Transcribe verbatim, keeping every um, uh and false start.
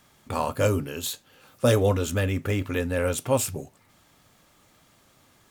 park owners. They want as many people in there as possible.